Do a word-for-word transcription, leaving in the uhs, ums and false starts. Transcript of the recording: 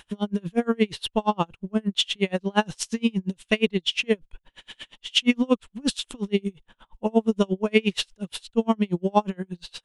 on the very spot whence she had last seen the fated ship. She looked wistfully over the waste of stormy waters,